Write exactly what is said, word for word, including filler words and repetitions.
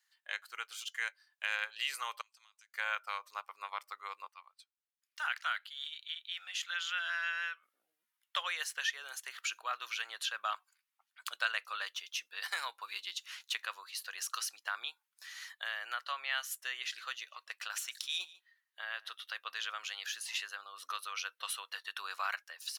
które troszeczkę lizną tą tematykę, to, to na pewno warto go odnotować. Tak, tak. I, i, i myślę, że to jest też jeden z tych przykładów, że nie trzeba daleko lecieć, by opowiedzieć ciekawą historię z kosmitami. Natomiast jeśli chodzi o te klasyki, to tutaj podejrzewam, że nie wszyscy się ze mną zgodzą, że to są te tytuły warte